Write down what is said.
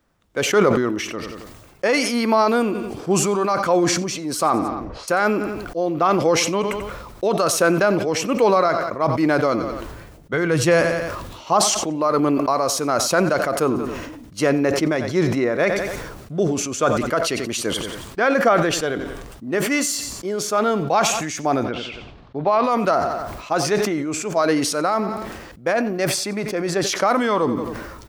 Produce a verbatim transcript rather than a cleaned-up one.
Ve şöyle buyurmuştur. Ey imanın huzuruna kavuşmuş insan, sen ondan hoşnut, o da senden hoşnut olarak Rabbine dön. Böylece has kullarımın arasına sen de katıl, cennetime gir diyerek bu hususa dikkat çekmiştir. Değerli kardeşlerim, nefis insanın baş düşmanıdır. Bu bağlamda Hazreti Yusuf Aleyhisselam, ben nefsimi temize çıkarmıyorum,